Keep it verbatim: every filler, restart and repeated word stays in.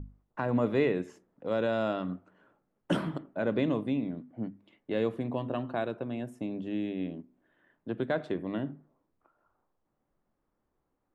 Aí uma vez, eu era, era bem novinho, e aí eu fui encontrar um cara também assim, de, de aplicativo, né?